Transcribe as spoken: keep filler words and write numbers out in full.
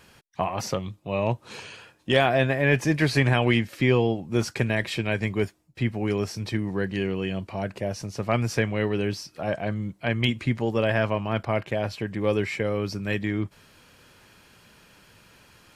Awesome. Well, yeah, and, and it's interesting how we feel this connection, I think, with people we listen to regularly on podcasts and stuff. I'm the same way, where there's I, I'm I meet people that I have on my podcast or do other shows, and they do